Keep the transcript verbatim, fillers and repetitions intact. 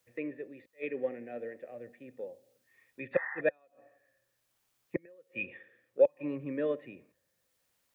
things that we say to one another and to other people. We've talked about humility, walking in humility.